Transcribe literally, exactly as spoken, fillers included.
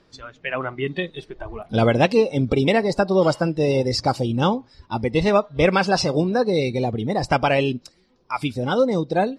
Se espera un ambiente espectacular. La verdad que en primera, que está todo bastante descafeinado, apetece ver más la segunda que, que la primera. Hasta para el aficionado neutral